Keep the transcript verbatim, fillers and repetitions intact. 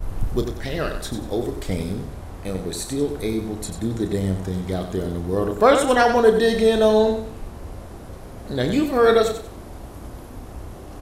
with parents who overcame and were still able to do the damn thing out there in the world. The first one I want to dig in on, now you've heard us